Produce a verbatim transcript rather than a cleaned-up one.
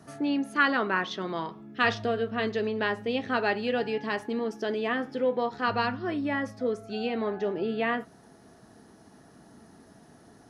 تسنیم سلام بر شما. هشتاد و پنجمین بسته خبری رادیو تسنیم استان یزد رو با خبرهایی از توصیه امام جمعه یزد